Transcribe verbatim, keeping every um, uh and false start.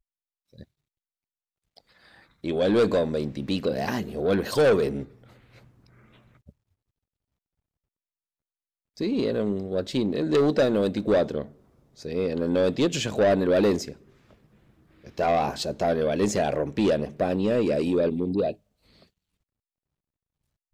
Y vuelve con veintipico de años, vuelve joven. Sí, era un guachín. Él debuta en el noventa y cuatro. Sí, en el noventa y ocho ya jugaba en el Valencia. Estaba, ya estaba en el Valencia, la rompía en España y ahí iba al Mundial.